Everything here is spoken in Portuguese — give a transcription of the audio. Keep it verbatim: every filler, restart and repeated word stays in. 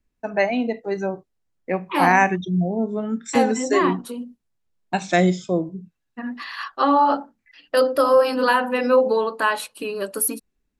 também, depois eu, eu É, paro de novo, não é precisa ser verdade. a ferro e fogo. Ó, eu tô indo lá ver meu bolo, tá? Acho que eu tô sentindo